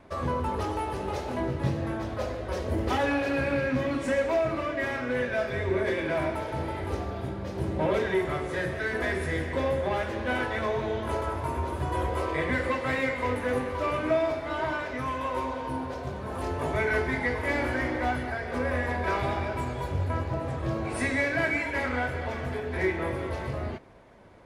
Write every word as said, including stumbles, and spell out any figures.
Al Monseborro le arregla de vuela, Oliva se estremece como antaño, el viejo callejón de un solo año, no me repique que arregla cañuela, y sigue la guitarra con tu trino.